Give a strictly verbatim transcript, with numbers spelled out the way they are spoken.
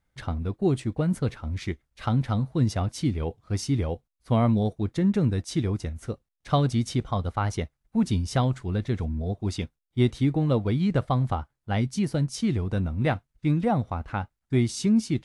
场的过去观测尝试常常混淆气流和溪流，从而模糊真正的气流检测。超级气泡的发现不仅消除了这种模糊性，也提供了唯一的方法来计算气流的能量并量化它对星系